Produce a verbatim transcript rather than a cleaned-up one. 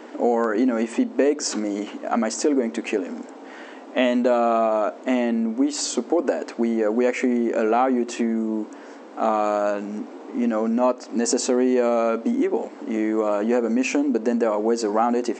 Or, you know, if he begs me, am I still going to kill him? And uh, and we support that. We uh, we actually allow you to, uh, you know, not necessarily uh, be evil. You uh, you have a mission, but then there are ways around it if